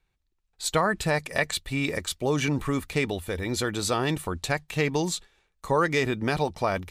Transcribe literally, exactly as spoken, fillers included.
StarTech X P explosion-proof cable fittings are designed for tech cables, corrugated metal-clad